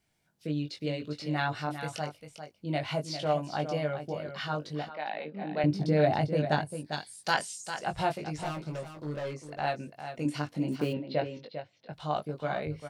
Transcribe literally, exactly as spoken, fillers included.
for you to be able to now have this like this like you know headstrong idea of what how to let go and when to do it. I think that's that's that's a perfect example of all those um, things happening being just a part of your growth.